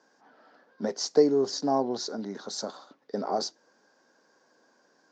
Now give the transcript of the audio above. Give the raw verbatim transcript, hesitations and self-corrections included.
met styl snavels in die gesig en as